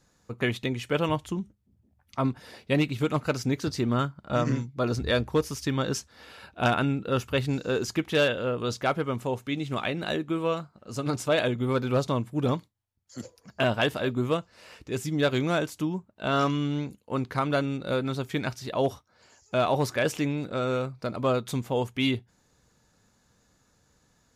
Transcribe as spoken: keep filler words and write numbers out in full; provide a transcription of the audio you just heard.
Da ich denke ich später noch zu. Um, Yannick, ich würde noch gerade das nächste Thema, ähm, mhm. weil das eher ein kurzes Thema ist, äh, ansprechen. Äh, es gibt ja, äh, es gab ja beim VfB nicht nur einen Allgöwer, sondern zwei Allgöwer, denn du hast noch einen Bruder, äh, Ralf Allgöwer, der ist sieben Jahre jünger als du ähm, und kam dann äh, neunzehnhundertvierundachtzig auch, äh, auch aus Geislingen, äh, dann aber zum VfB.